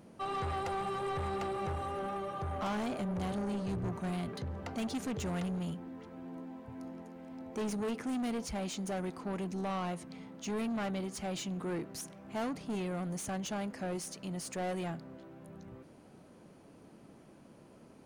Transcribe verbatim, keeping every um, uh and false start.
I am Natalie Ubel Grant. Thank you for joining me. These weekly meditations are recorded live during my meditation groups held here on the Sunshine Coast in Australia.